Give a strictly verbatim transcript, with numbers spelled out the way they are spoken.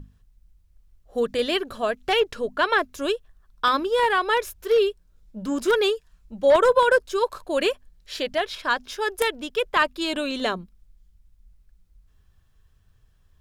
হোটেলের ঘরটায় ঢোকা মাত্রই আমি আর আমার স্ত্রী দুজনেই বড় বড় চোখ করে সেটার সাজসজ্জার দিকে তাকিয়ে রইলাম।